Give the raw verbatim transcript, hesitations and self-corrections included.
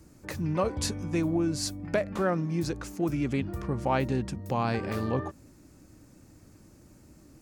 Note there was background music for the event provided by a local